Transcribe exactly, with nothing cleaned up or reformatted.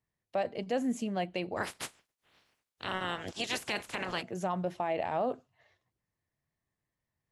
but it doesn't seem like they work. Um, he just gets kind of like zombified out.